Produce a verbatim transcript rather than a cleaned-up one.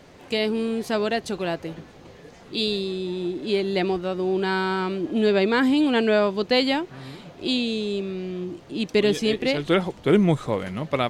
que es un sabor a chocolate. Y, y le hemos dado una nueva imagen, una nueva botella. Y, y pero Oye, siempre... Isabel, tú, eres, tú eres muy joven, ¿no? Para,